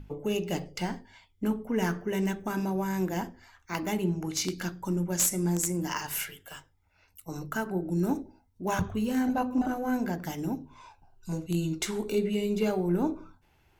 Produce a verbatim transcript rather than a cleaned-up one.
okwegatta n'okulaakulana kw'amawanga agali mu bukiikakkono bwa Ssemazinga Africa. Omukago guno gwakuyamba ku mawanga gano mu bintu eby'enjawulo